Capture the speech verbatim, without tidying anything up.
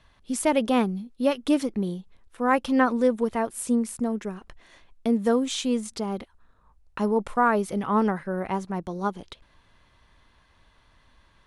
He said again, "Yet give it me, for I cannot live without seeing Snowdrop, and though she is dead, I will prize and honor her as my beloved."